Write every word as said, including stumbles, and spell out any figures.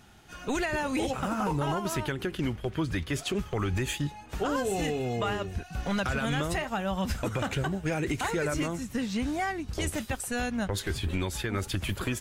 Ouh là là, oui. Ah non, non, mais c'est quelqu'un qui nous propose des questions pour le défi. Oh, ah, bah, on n'a plus rien main. à faire alors. Ah bah clairement, regarde, écrit ah, à la main. C'est génial, qui est cette personne? Je pense que c'est une ancienne institutrice